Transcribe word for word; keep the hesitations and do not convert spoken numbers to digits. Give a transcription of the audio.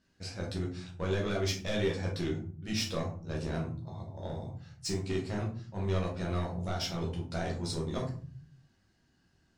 vagy legalábbis elérhető lista legyen a, a címkéken, ami alapján a vásárló tud tájékozódni.